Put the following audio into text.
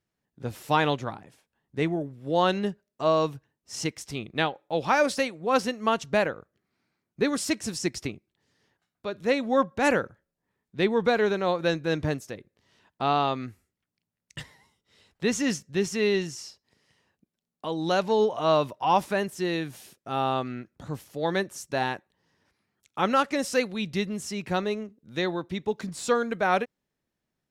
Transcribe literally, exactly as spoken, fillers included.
the final drive. They were one of sixteen. Now, Ohio State wasn't much better. They were six of sixteen. But they were better. They were better than than, than Penn State. Um, this is this is a level of offensive um, performance that I'm not going to say we didn't see coming. There were people concerned about it.